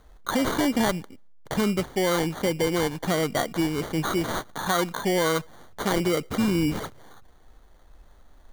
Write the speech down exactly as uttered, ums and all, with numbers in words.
Chrysler had come before and said they wanted to tell about Jesus, and she's hardcore trying to appease